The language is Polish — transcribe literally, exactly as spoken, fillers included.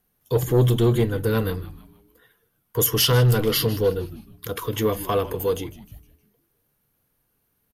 O wpół do drugiej nad ranem posłyszałem nagle szum wody. Nadchodziła fala powodzi.